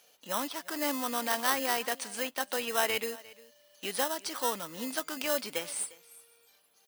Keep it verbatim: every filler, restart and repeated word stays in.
よんひゃくねんもの長い間続いたと言われる湯沢地方の民族行事です。